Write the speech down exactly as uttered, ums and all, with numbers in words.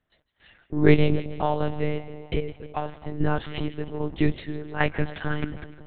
Reading all of it is often not feasible due to lack of time.